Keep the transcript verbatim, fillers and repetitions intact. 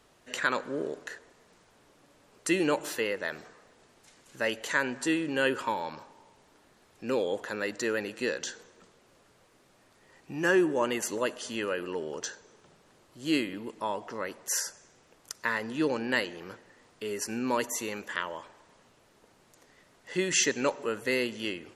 cannot walk. Do not fear them. They can do no harm, nor can they do any good. No one is like you, O Lord. You are great, and your name is mighty in power. Who should not revere you,